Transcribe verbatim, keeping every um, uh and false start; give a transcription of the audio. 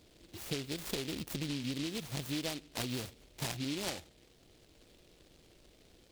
Sözleri söyle, iki bin yirmi bir Haziran ayı tahmini o.